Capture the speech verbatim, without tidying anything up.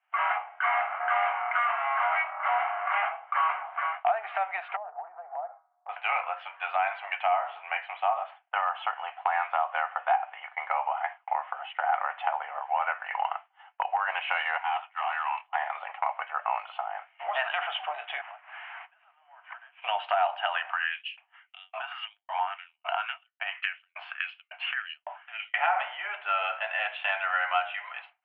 I think it's time to get started. What do you think, Mike? Let's do it. Let's design some guitars and make some sawdust. There are certainly plans out there for that that you can go by, or for a Strat or a Tele or whatever you want. But we're going to show you how to draw your own plans and come up with your own design. What's and the difference between the two? This is a more traditional style Tele bridge. Um, this is a more modern. Another big difference is the material. You haven't used a, an edge sander very much. You, it's